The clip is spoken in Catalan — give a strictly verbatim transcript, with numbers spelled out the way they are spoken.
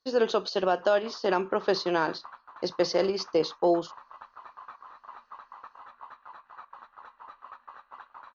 Els membres dels observatoris seran professionals, especialistes o usuaris.